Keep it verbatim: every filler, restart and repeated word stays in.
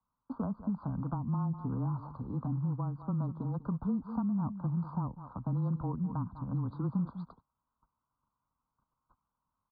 less concerned about my curiosity than he was for making a complete summing up for himself of any important matter in which he was interested.